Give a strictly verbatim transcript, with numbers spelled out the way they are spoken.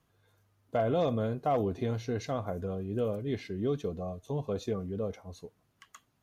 百乐门大舞厅是上海的一个历史悠久的综合性娱乐场所。